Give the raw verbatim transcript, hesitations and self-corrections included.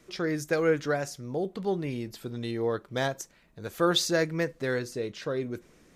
trades that would address multiple needs for the New York Mets. In the first segment, there is a trade with